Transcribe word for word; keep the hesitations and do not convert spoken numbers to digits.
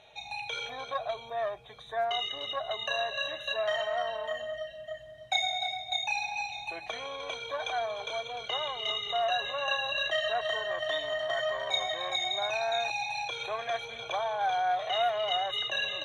Feel the electric sound, feel the electric sound. The dreams that I wanna go and follow, that's gonna be my golden life. Don't ask me why, ask me